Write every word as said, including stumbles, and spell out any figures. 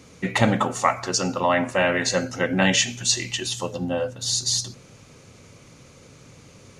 The chemical factors underlying various impregnation procedures for the nervous system.